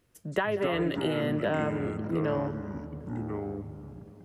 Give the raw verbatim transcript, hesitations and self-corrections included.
dive in and, um, you know,